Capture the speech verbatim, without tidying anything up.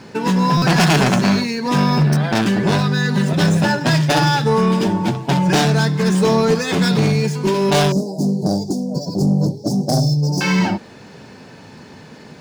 No me gusta ser dejado. ¿Será que soy de Jalisco?